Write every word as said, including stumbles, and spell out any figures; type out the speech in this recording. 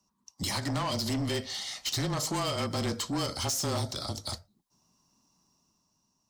Ja, genau. Also wenn wir, stell dir mal vor, äh, bei der Tour hast du, hat, hat, hat